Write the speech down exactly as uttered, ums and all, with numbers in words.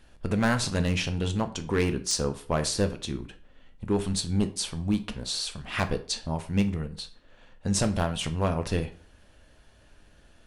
But the mass of the nation does not degrade itself by servitude. It often submits from weakness, from habit, or from ignorance, and sometimes from loyalty.